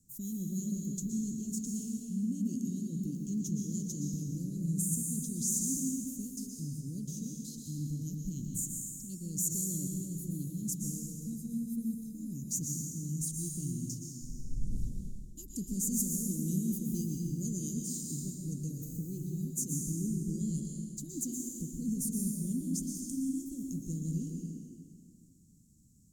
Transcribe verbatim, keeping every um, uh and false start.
Final round of a tournament yesterday, many honored the injured legend by wearing his signature Sunday outfit of red shirt and black pants. Tiger is still in a California hospital recovering from a car accident last weekend. Octopuses are already known for being brilliant, what with their three hearts and blue blood. Turns out the prehistoric wonders have another ability.